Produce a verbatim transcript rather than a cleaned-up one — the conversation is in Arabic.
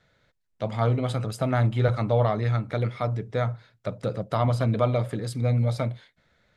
طب هيقول لي مثلا طب استنى هنجيلك هندور عليها هنكلم حد بتاع. طب طب تعالى مثلا نبلغ في الاسم ده إن مثلا